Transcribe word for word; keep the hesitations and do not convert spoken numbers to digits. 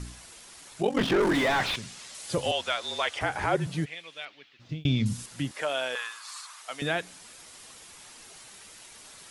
What was your reaction to all that? Like, how, how did you handle that with the team? Because, I mean, that